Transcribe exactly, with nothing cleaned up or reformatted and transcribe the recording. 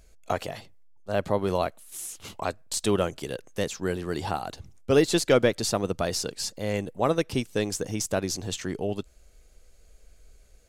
Okay, they're probably like, I still don't get it. That's really, really hard. But let's just go back to some of the basics. And one of the key things that he studies in history all the